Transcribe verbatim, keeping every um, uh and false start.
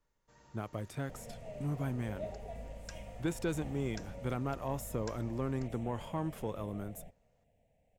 not by text nor by man. This doesn't mean that I'm not also unlearning the more harmful elements